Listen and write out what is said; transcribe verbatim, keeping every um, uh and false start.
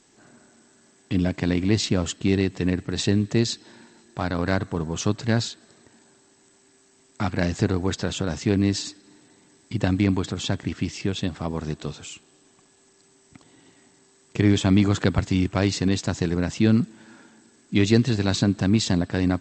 en la que la Iglesia os quiere tener presentes para orar por vosotras, agradeceros vuestras oraciones y también vuestros sacrificios en favor de todos. Queridos amigos que participáis en esta celebración y oyentes de la Santa Misa en la cadena